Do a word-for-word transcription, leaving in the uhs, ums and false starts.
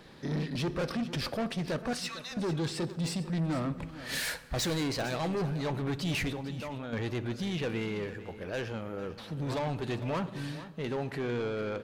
Et j'ai Patrick, je crois qu'il t'a pas de, de cette discipline-là. Hein. Passionné, c'est un grand mot. Disons que petit, je suis tombé dedans, j'étais petit, j'avais, je sais pas quel âge, douze ans, peut-être moins. Et donc, euh,